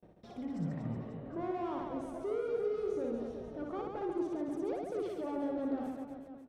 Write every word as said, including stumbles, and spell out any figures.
Naja, ist die riesig. Da kommt man sich ganz winzig vor, wenn man das